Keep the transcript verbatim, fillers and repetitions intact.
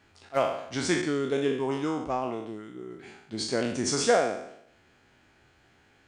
Alors, je sais que Daniel Bourriaud parle de, de, de stérilité sociale.